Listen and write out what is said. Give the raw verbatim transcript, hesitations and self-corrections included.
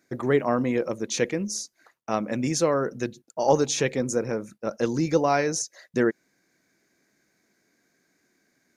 a great army of the chickens. Um, and these are the all the chickens that have uh, illegalized their